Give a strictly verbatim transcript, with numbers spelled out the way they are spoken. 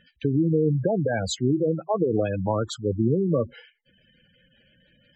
to rename Dundas Route and other landmarks with the aim of